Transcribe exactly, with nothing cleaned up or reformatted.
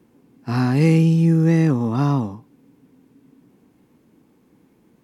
あえいうえおあお